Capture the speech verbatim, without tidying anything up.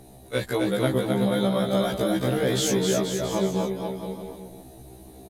Ehkä uuden näkökulman elämään lähtenyt reissuun ja haluaa